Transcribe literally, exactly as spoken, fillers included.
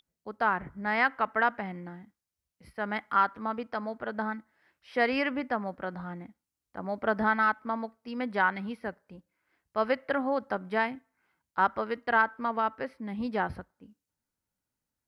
उतार, नया कपड़ा पहनना है। इस समय आत्मा भी तमो प्रधान, शरीर भी तमो प्रधान है। तमो प्रधान आत्मा मुक्ति में जा नहीं सकती, पवित्र हो तब जाए। अपवित्र आत्मा वापस नहीं जा सकती।